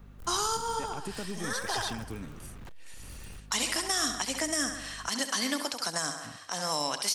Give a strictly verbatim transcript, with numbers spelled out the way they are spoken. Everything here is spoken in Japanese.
当てた部分しか写真が撮れないんです。あれかなあれかなあれ、あれのことかな、うん、あの私